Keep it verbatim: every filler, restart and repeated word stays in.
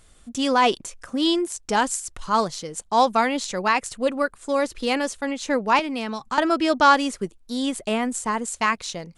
Delight cleans, dusts, polishes all varnished or waxed woodwork, floors, pianos, furniture, white enamel, automobile bodies with ease and satisfaction.